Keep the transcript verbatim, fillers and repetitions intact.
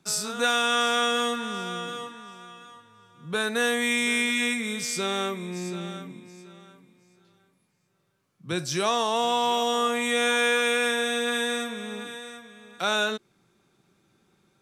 قصدم بنویسم به جای